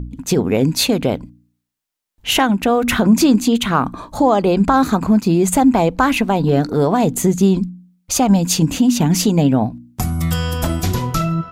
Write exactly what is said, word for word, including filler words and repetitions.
九人确诊。上周承进机场获联邦航空局三百八十万元额外资金，下面请听详细内容。